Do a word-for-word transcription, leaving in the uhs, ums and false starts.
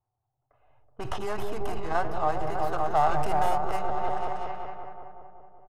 Die Kirche gehört heute zur Pfarrgemeinde